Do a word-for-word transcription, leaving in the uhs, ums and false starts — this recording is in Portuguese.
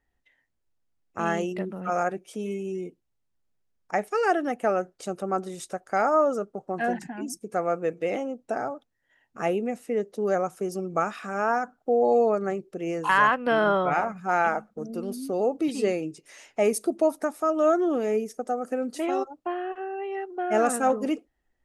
Eita, Aí nós. falaram que. Aí falaram, né, que ela tinha tomado justa causa por conta disso, Aham. que tava bebendo e tal. Aí, minha filha, tu, ela fez um barraco na empresa. Ah, Um não. barraco. Tu não soube, Gente, gente? É isso que o povo tá falando. É isso que eu tava querendo te falar. meu pai Ela saiu amado.